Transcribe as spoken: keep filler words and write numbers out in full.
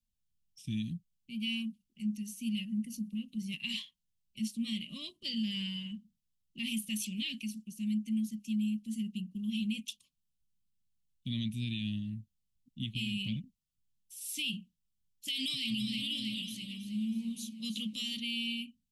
Sí, Ella, entonces si le hacen que su prueba, pues ya, ah, es tu madre. O pues la, la gestacional, que supuestamente no se tiene pues el vínculo genético. solamente sería hijo del Eh, padre. sí. O sea, no, de ninguno de los dos, digamos, otro padre